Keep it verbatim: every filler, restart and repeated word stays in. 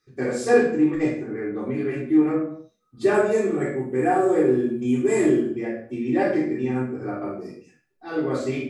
tercer trimestre del dos mil veintiuno ya habían recuperado el nivel de actividad que tenían antes de la pandemia. Algo así